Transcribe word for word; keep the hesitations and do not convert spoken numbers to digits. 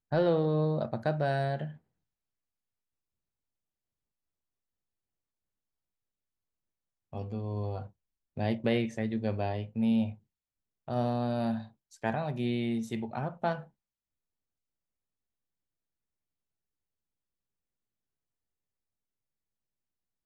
Halo, apa kabar? Waduh, baik-baik. Saya juga baik nih. Eh, sekarang lagi sibuk apa?